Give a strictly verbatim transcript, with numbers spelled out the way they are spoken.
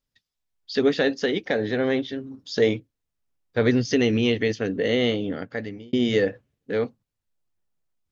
Você gostar disso aí, cara? Geralmente, não sei. Talvez um cineminha às vezes faz bem, uma academia, entendeu?